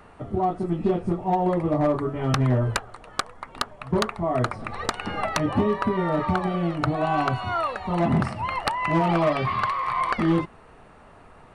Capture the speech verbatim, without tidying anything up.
Flotsam and jetsam all over the harbor down here. Book carts and Cape Fear coming in for last, for last one hour.